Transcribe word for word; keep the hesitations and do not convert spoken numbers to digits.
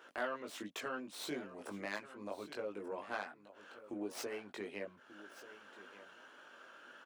Aramis returned soon with a man from the Hotel de Rohan, who was saying to him,